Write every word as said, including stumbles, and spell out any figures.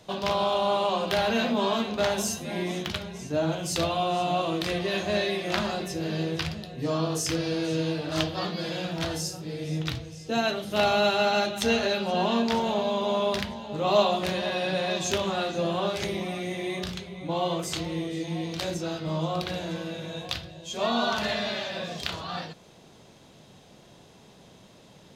ما درمان بستیم در سایه هیئت یاسر غم هستیم، در خط امام و راه شهداییم، ما سینه زنان شاه